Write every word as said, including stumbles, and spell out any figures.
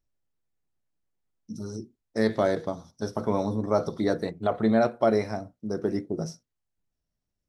Entonces, epa, epa. Entonces, para que veamos un rato, píllate. La primera pareja de películas.